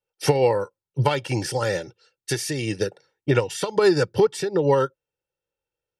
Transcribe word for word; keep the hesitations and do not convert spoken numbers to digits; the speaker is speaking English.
for Vikings land to see that, you know, somebody that puts in the work